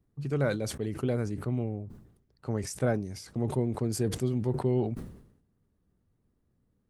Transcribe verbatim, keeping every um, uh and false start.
Un poquito la- las películas así como, como extrañas, como con conceptos un poco